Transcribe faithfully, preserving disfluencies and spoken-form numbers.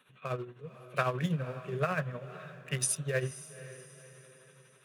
al fraŭlino Delanjo pri siaj